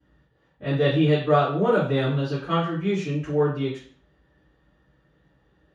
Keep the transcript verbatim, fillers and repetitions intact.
and that he had brought one of them as a contribution toward the ex